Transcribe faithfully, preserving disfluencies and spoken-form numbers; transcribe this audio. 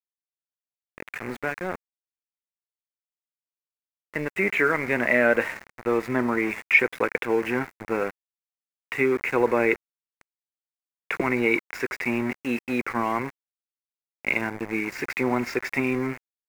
it comes back up. In the future, I'm going to add those memory chips like I told you, the two kilobyte twenty-eight sixteen E E PROM and the sixty-one sixteen